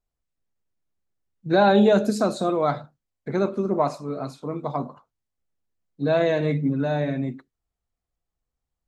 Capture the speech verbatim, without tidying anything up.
لا، هي تسأل سؤال واحد. انت كده بتضرب عصف- عصفورين بحجر. لا يا نجم، لا يا نجم.